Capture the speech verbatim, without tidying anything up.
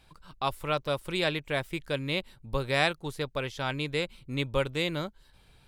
अफरा-तफरी आह्‌ली ट्रैफिक कन्नै बगैर कुसै परेशानी दे निब्बड़दे न।